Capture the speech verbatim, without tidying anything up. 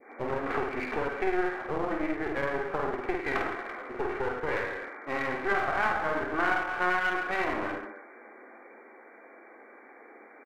And then put your strap here, or use it as part of the kitchen to put strap there. And throughout the house, have this nice time paneling.